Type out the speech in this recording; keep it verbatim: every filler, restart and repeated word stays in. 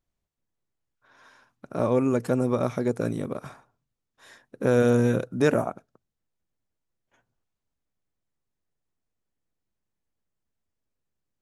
اقول لك انا بقى حاجة تانية بقى. أه درع.